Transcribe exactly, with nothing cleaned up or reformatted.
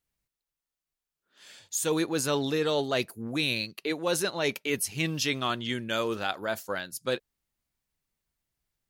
So it was a little like wink. It wasn't like it's hinging on, you know, that reference, but